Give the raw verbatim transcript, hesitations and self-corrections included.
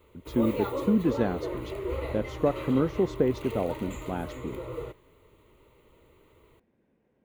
to the two disasters that struck commercial space development last week.